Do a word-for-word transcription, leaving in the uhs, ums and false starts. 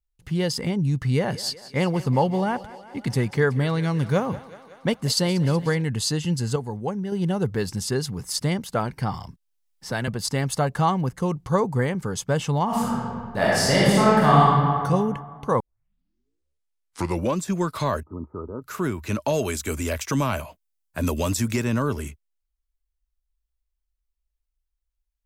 P S and U P S. And with the mobile app, you can take care of mailing on the go. Make the same no-brainer decisions as over one million other businesses with Stamps dot com. Sign up at Stamps dot com with code PROGRAM for a special offer. That's Stamps dot com, code PROGRAM. For the ones who work hard to ensure their crew can always go the extra mile, and the ones who get in early